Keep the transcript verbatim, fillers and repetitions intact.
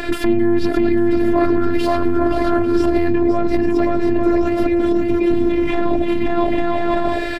The fingers of the farmers on the land was